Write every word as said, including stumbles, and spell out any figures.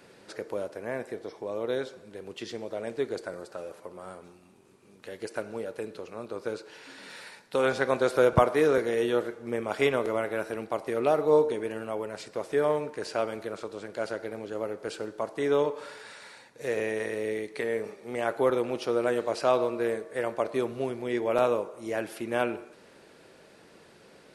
que pueda tener ciertos jugadores de muchísimo talento y que están en un estado de forma que hay que estar muy atentos, ¿no? Entonces, todo en ese contexto de partido, de que ellos me imagino que van a querer hacer un partido largo, que vienen en una buena situación, que saben que nosotros en casa queremos llevar el peso del partido, eh, que me acuerdo mucho del año pasado donde era un partido muy, muy igualado y al final